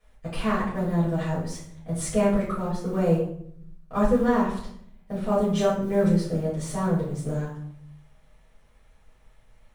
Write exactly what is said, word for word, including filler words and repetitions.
A cat ran out of the house and scampered across the way. Arthur laughed, and Father jumped nervously at the sound of his laugh.